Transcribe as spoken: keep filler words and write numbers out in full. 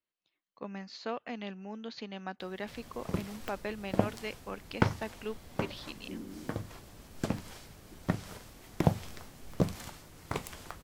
Comenzó en el mundo cinematográfico en un papel menor de Orquesta Club Virginia.